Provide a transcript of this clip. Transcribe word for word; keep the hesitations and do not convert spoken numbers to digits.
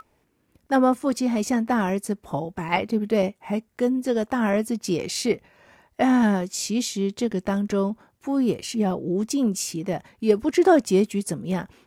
那么父亲还向大儿子剖白，对不对？还跟这个大儿子解释，啊，其实这个当中不也是要无尽期的，也不知道结局怎么样。